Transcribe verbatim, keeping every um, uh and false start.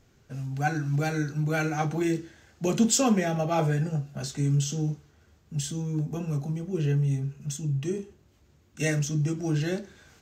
M'bral m'bral m'bral après bon tout ça mais m'a pas avec nous parce que m'sou m'sou bon moi combien projets m'sou deux. Yeah, m'sou deux projets.